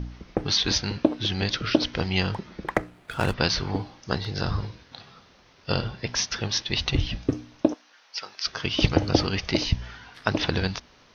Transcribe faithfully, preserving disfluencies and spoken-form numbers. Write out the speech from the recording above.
Ihr müsst wissen, symmetrisch ist bei mir gerade bei so manchen Sachen äh, extremst wichtig. Sonst kriege ich manchmal so richtig Anfälle, wenn